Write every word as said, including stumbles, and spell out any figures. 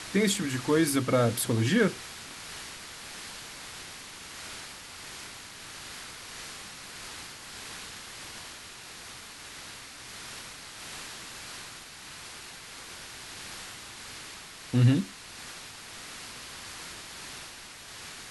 Tem esse tipo de coisa pra psicologia? Uhum.